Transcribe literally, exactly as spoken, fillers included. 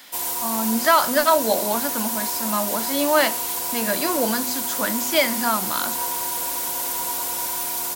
哦，你知道你知道我我是怎么回事吗？我是因为那个，因为我们是纯线上嘛，